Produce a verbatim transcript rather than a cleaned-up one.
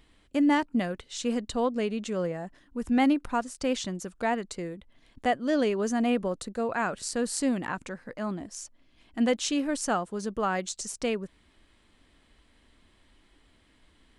In that note she had told Lady Julia, with many protestations of gratitude, that Lily was unable to go out so soon after her illness, and that she herself was obliged to stay with